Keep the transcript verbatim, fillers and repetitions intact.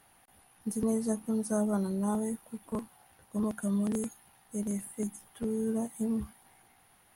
nzi neza ko nzabana nawe kuko dukomoka muri perefegitura imwe